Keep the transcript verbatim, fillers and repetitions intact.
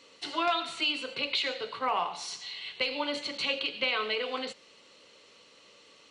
The world sees a picture of the cross. They want us to take it down. They don't want us